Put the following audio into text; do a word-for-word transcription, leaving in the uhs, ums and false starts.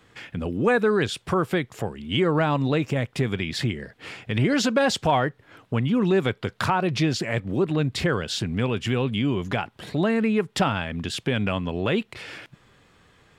And the weather is perfect for year-round lake activities here. And here's the best part. When you live at the cottages at Woodland Terrace in Milledgeville, you have got plenty of time to spend on the lake.